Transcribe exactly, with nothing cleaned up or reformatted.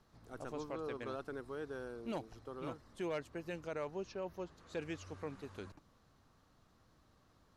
Ați avut vreodată nevoie de nu, ajutorul lor? Nu, știu alți prieteni care au avut și au fost serviți cu promptitudine.